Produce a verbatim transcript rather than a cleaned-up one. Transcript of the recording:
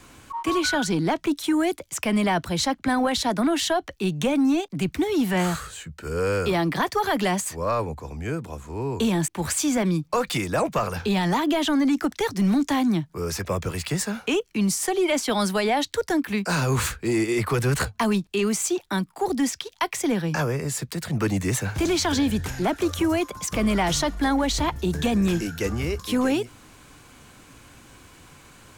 Téléchargez l'appli Kiouet, scannez-la après chaque plein ou achat dans nos shops et gagnez des pneus hiver. Oh, super. Et un grattoir à glace. Waouh, encore mieux, bravo. Et un pour six amis. Ok, là on parle. Et un largage en hélicoptère d'une montagne. Euh, c'est pas un peu risqué ça? Et une solide assurance voyage tout inclus. Ah ouf, et, et quoi d'autre? Ah oui, et aussi un cours de ski accéléré. Ah ouais, c'est peut-être une bonne idée ça. Téléchargez vite l'appli Kiouet, scannez-la à chaque plein ou achat et gagnez. Et gagnez. Kiouet.